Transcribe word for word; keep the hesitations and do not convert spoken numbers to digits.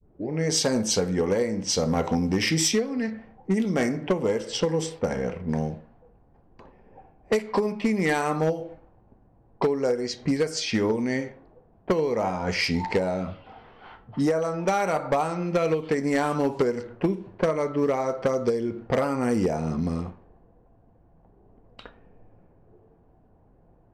Pone senza violenza ma con decisione il mento verso lo sterno. E continuiamo con la respirazione toracica. Yalandhara Bandha lo teniamo per tutta la durata del pranayama.